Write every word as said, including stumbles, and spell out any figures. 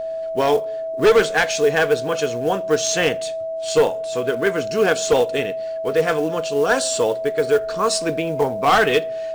Well, rivers actually have as much as one percent salt. So the rivers do have salt in it, but they have much less salt because they're constantly being bombarded